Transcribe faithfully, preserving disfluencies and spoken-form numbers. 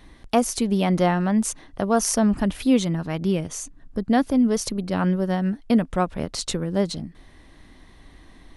As to the endowments, there was some confusion of ideas, but nothing was to be done with them inappropriate to religion.